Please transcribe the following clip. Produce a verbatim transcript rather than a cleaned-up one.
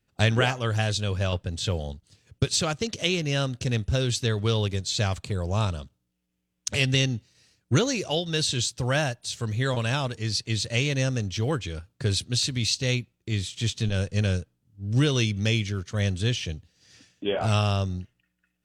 and Rattler has no help and so on. But so I think A and M can impose their will against South Carolina. And then really Ole Miss's threats from here on out is is A and M and Georgia, because Mississippi State is just in a in a really major transition. Yeah. Um,